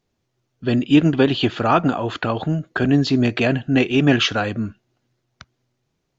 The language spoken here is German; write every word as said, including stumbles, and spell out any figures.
Wenn irgendwelche Fragen auftauchen, können Sie mir gern 'ne E-Mail schreiben.